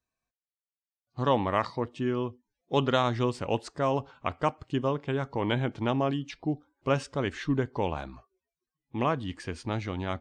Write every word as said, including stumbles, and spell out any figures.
Hrom rachotil, odrážel se od skal a kapky velké jako nehet na malíčku pleskaly všude kolem. Mladík se snažil nějak